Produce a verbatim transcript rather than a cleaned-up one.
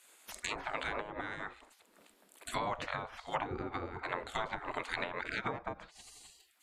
in Unternehmer Quotas oder aber in einem größeren Unternehmen arbeitet